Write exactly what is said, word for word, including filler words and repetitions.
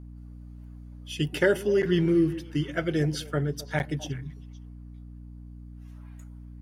She carefully removed the evidence from its packaging.